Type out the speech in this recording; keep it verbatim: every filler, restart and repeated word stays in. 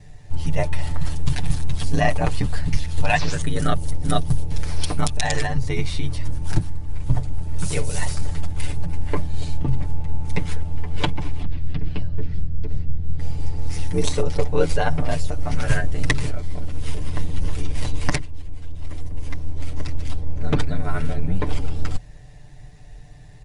hideg, lehet rakjuk. Barátkozok, ugye nap, nap, nap ellentés, így jó lesz. Mit szóltok hozzá, ha ezt a kamerát én kirakom? Így. Nem, nem áll meg mi.